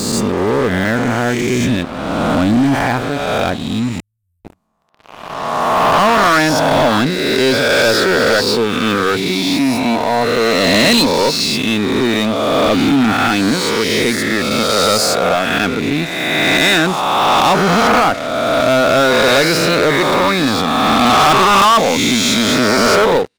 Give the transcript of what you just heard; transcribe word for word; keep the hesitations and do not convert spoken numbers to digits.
Legacy of Victorianism, popular novels, civil